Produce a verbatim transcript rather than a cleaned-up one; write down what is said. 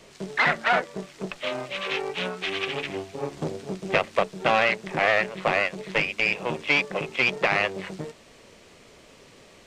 Jump up nine, ten, fancy the hoochie coochie dance.